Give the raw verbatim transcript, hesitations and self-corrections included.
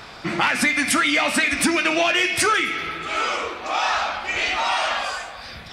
I say the three, y'all say the two and the one in three. Two, one, three, one.